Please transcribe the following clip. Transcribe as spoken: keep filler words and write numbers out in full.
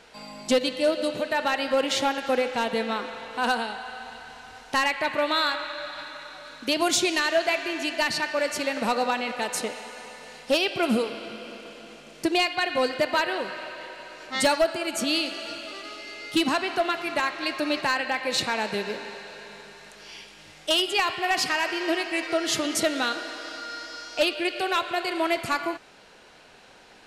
যদি কেউ দুফোঁটা বাড়ি বরিশন করে কাঁদে মা, তার একটা প্রমাণ দেবর্ষি নারদ একদিন জিজ্ঞাসা করেছিলেন ভগবানের কাছে, হে প্রভু, তুমি একবার বলতে পারো জগতের জীব কিভাবে তোমাকে ডাকলে তুমি তার ডাকে সাড়া দেবে? এই যে আপনারা সারাদিন ধরে কীর্তন শুনছেন মা, এই কীর্তন আপনাদের মনে থাকুক।